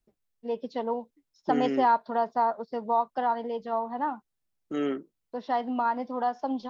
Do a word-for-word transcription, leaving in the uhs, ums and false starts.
लेके चलो, समय से हम्म। आप थोड़ा सा उसे वॉक कराने ले जाओ, है ना। हम्म। तो शायद माँ ने थोड़ा समझा